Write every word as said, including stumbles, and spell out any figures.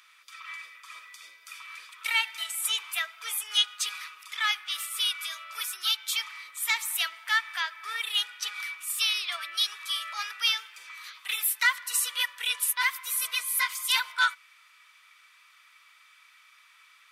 В траве сидел кузнечик, в траве сидел кузнечик, совсем как огуречек, зелененький он был. Представьте себе, представьте себе, совсем как...